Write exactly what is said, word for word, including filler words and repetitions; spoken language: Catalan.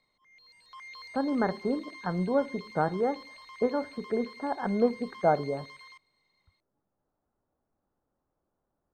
Toni Martín, amb dues victòries, és el ciclista amb més victòries.